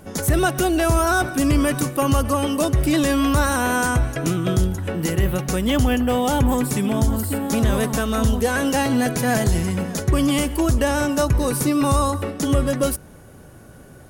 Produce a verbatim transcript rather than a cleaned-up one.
Sema twende wapi, nimetupa magongo kilima. mm, Dereva kwenye mwendo wa mosimo, minawe kama mganga na chale. Kwenye kudanga uko simo, umebeba